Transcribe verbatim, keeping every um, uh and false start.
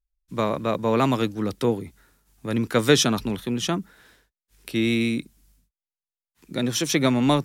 בעולם הרגולטורי. ואני מקווה שאנחנו הולכים לשם, כי אני חושב שגם אמרת